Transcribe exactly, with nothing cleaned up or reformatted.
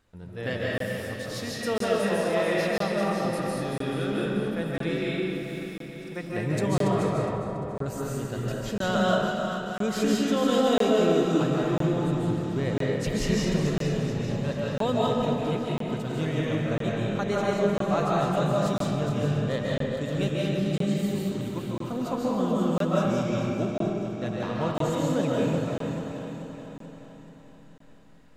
네. 실전에서의 심각한 모습들은 팬들이 냉정하죠. 그렇습니다. 특히나 그 실전의 그 왜 제시점이 되는 이번 경기 그 전지훈련 명단이 하대세 선수가 빠지면서 이십이 년이었는데 그 중에 김진수 그리고 또 황석호 선수가 뒤지고 그다음에 나머지 스무 명이